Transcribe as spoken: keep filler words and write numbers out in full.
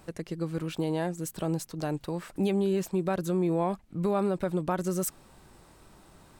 takiego wyróżnienia ze strony studentów. Niemniej jest mi bardzo miło. Byłam na pewno bardzo zaskoczona.